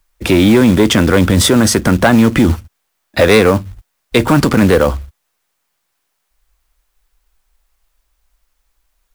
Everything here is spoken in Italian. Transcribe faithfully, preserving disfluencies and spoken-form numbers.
Che io invece andrò in pensione a settanta anni o più. È vero? E quanto prenderò?